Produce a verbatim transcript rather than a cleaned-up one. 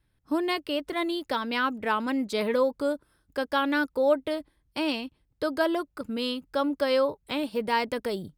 हुन केतिरनि ई कामयाबु ड्रामनि जहिड़ोकि ककाना कोट ऐं तुगलुक में कमु कयो ऐं हिदायत कई।